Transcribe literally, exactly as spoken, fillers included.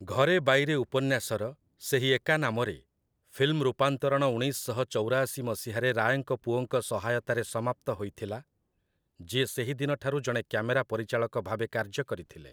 ଘରେ ବାଇରେ ଉପନ୍ୟାସର, ସେହି ଏକା ନାମରେ, ଫିଲ୍ମ ରୂପାନ୍ତରଣ ଉଣେଇଶ ଶହ ଚଉରାଶି ମସିହାରେ ରାୟଙ୍କ ପୁଅଙ୍କ ସହାୟତାରେ ସମାପ୍ତ ହୋଇଥିଲା, ଯିଏ ସେହିଦିନଠାରୁ ଜଣେ କ୍ୟାମେରା ପରିଚାଳକ ଭାବେ କାର୍ଯ୍ୟ କରିଥିଲେ ।